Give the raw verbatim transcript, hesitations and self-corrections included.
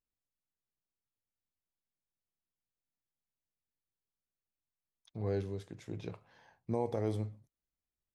Ouais, je vois ce que tu veux dire. Non, t'as raison.